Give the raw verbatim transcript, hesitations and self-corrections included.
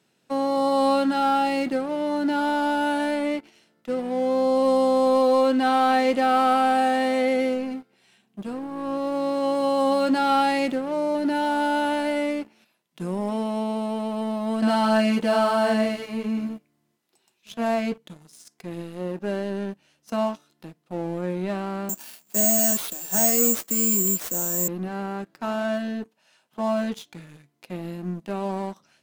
Donai, Donai, Donai, Dai, Donai, Donai, Donai, Dai. Scheitos Käbel, sachte Poja, welche heißt ich seiner Kalb, wollt gekennt doch